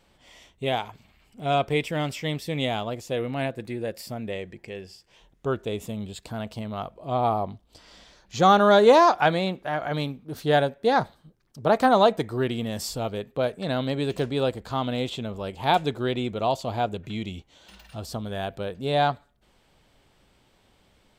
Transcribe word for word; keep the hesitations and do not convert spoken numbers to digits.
Yeah. Uh, Patreon stream soon. Yeah, like I said, we might have to do that Sunday because birthday thing just kind of came up. Um, genre, yeah. I mean, I, I mean, if you had a, yeah. But I kind of like the grittiness of it. But, you know, maybe there could be like a combination of like have the gritty, but also have the beauty of some of that. But, yeah.